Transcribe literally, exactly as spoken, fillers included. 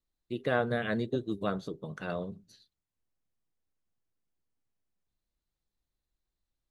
ที่ก้าวหน้าอันนี้ก็คือความสุขของเขา